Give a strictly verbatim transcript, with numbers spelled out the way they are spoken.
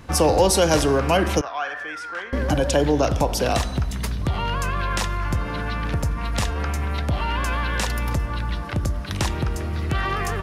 So it also has a remote for the I F E screen and a table that pops out.